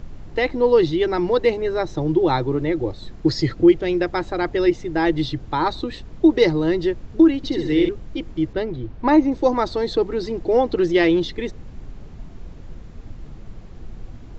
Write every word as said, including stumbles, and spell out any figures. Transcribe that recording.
Tecnologia na modernização do agronegócio. O circuito ainda passará pelas cidades de Passos, Uberlândia, Buritizeiro e Pitangui. Mais informações sobre os encontros e a inscrição